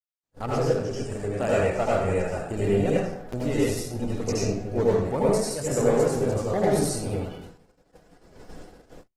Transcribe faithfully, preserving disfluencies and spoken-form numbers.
Обсуждать комментарии, так ли это или нет. Здесь будет очень удобный комикс, если вы знакомы с ним.